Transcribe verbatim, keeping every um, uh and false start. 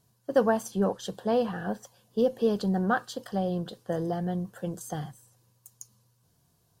For the West Yorkshire Playhouse he appeared in the much acclaimed "The Lemon Princess".